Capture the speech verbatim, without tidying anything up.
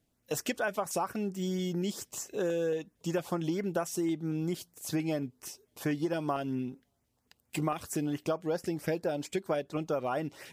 es gibt einfach Sachen, die nicht, äh, die davon leben, dass sie eben nicht zwingend für jedermann gemacht sind. Und ich glaube, Wrestling fällt da ein Stück weit drunter rein.